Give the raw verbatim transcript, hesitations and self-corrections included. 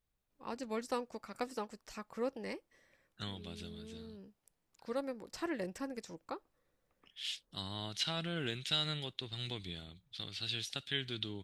아주 멀지도 않고 가깝지도 않고 다 그렇네? 어, 맞아, 맞아. 음, 그러면 뭐 차를 렌트하는 게 좋을까? 아, 차를 렌트하는 것도 방법이야. 그래서 사실 스타필드도